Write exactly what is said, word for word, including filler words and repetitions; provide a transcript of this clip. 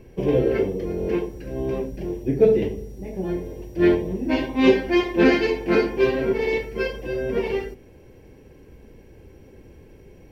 Du côté. D'accord.